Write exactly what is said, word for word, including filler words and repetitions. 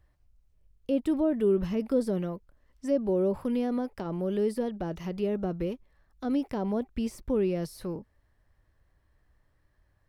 এইটো বৰ দুৰ্ভাগ্যজনক যে বৰষুণে আমাক কামলৈ যোৱাত বাধা দিয়াৰ বাবে আমি কামত পিছ পৰি আছোঁ।